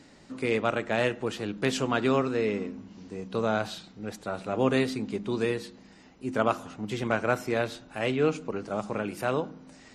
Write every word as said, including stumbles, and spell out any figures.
que va a recaer pues el peso mayor de, de todas nuestras labores, inquietudes y trabajos. Muchísimas gracias a ellos por el trabajo realizado.